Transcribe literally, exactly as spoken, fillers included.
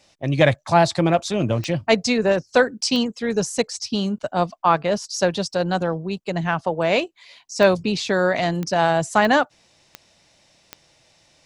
And you got a class coming up soon, don't you? I do, the thirteenth through the sixteenth of August. So just another week and a half away. So be sure and uh, sign up.